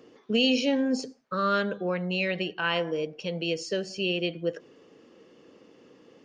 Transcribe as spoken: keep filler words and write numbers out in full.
Lesions on or near the eyelid can be associated with